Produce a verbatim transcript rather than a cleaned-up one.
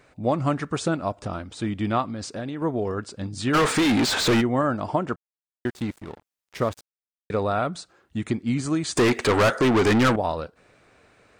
one hundred percent uptime so you do not miss any rewards, and zero fees so you earn one hundred percent of your T-Fuel. Trust Data Labs, you can easily stake directly within your wallet.